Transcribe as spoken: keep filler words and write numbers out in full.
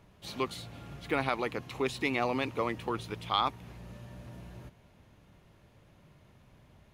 This looks, it's going to have like a twisting element going towards the top.